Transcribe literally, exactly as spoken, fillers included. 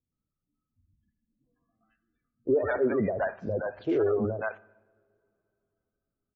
Yeah, I mean, that's, that's true. That's